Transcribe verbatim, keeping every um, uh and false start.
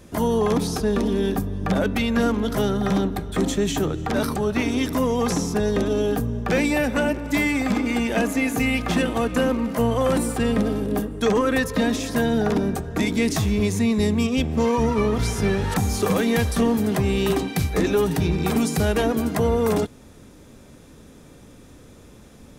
قرصه نبینم غم تو چشات نخوری قصه به یه حدی عزیزی که آدم باسه دورت گشتن دیگه چیزی نمیپرسه سایت عمری الهی رو سرم با